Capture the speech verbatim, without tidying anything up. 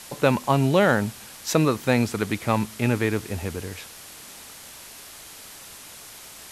help them unlearn some of the things that have become innovative inhibitors.